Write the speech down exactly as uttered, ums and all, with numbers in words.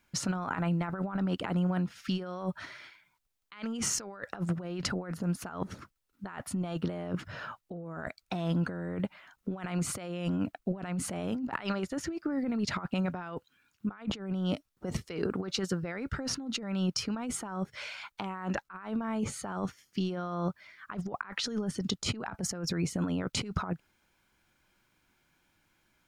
personal, and I never want to make anyone feel any sort of way towards themselves that's negative or angered when I'm saying what I'm saying. But anyways, this week we're going to be talking about my journey with food, which is a very personal journey to myself. And I myself feel I've actually listened to two episodes recently, or two podcasts